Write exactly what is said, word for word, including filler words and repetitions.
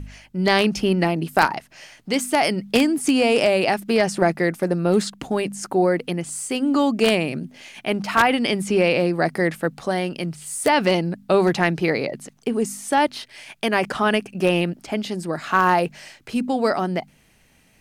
nineteen ninety-five. This set an N C double A F B S record for the most points scored in a single game and tied an N C double A record for playing in seven overtime periods. It was such an iconic game. Tensions were high. People were on the